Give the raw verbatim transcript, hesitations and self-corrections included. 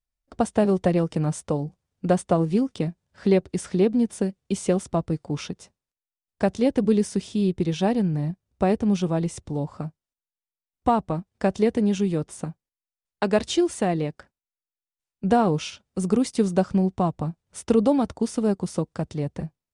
Поставил тарелки на стол, достал вилки, хлеб из хлебницы и сел с папой кушать. Котлеты были сухие и пережаренные, поэтому жевались плохо. «Папа, котлета не жуется». Огорчился Олег. «Да уж», с грустью вздохнул папа, с трудом откусывая кусок котлеты.